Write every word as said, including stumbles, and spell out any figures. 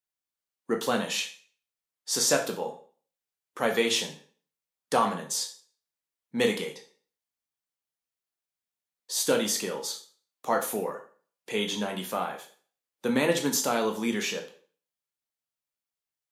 replenish, susceptible, privation, dominance, mitigate. Study skills, part four, page ninety-five. The management style of leadership.